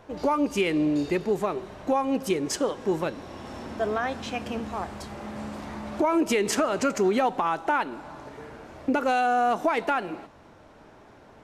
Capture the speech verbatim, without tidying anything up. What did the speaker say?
光检的部分，光检测部分。The light checking part. 光检测就主要把蛋，那个坏蛋。